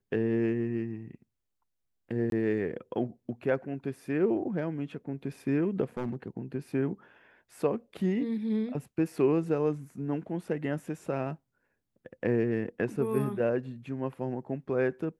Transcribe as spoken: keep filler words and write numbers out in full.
É, é, o, o que aconteceu realmente aconteceu da forma que aconteceu, só que Uhum. as pessoas elas não conseguem acessar é, essa Boa. verdade de uma forma completa